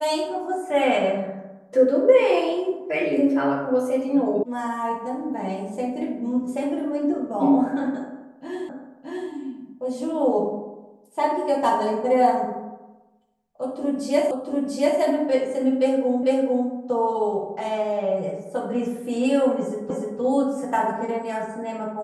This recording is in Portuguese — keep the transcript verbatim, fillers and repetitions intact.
Bem com você? Tudo bem, feliz em falar com você de novo. Ai, também, sempre, sempre muito bom. Ô, Ju, sabe o que que eu tava lembrando? Outro dia, outro dia você me, per- você me pergun- perguntou é, sobre filmes e tudo, e tudo, você tava querendo ir ao cinema